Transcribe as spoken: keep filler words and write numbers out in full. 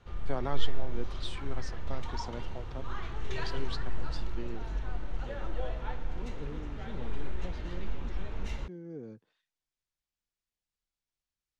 faire largement d'être sûr et certain que ça va être rentable. Comme ça, je serai motivé. Oui, euh, je pense que